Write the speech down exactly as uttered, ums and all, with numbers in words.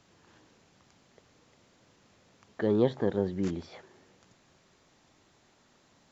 конечно разбились